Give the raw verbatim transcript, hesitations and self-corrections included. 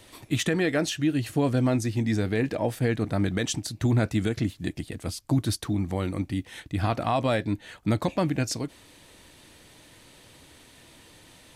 Ich stelle mir ganz schwierig vor, wenn man sich in dieser Welt aufhält und damit Menschen zu tun hat, die wirklich, wirklich etwas Gutes tun wollen und die, die hart arbeiten. Und dann kommt man wieder zurück.